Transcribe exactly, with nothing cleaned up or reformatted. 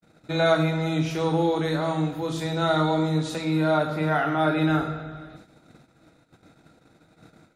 بالله من شرور أنفسنا ومن سيئات أعمالنا